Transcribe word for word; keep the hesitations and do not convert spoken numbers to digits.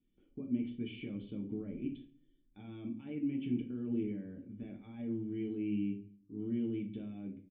what makes this show so great. Um, I had mentioned earlier that I really, really dug